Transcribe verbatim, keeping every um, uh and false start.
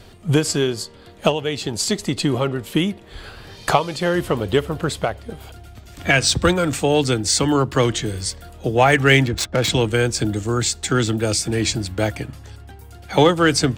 This is elevation sixty-two hundred feet, commentary from a different perspective. As spring unfolds and summer approaches, a wide range of special events and diverse tourism destinations beckon. However, it's important